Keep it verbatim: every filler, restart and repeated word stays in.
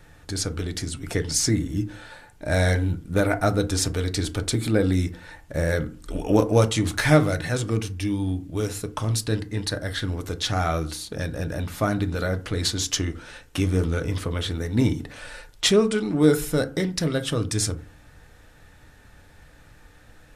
disabilities we can see, and there are other disabilities, particularly um, w- what you've covered has got to do with the constant interaction with the child and, and, and finding the right places to give them the information they need. Children with uh, intellectual disabilities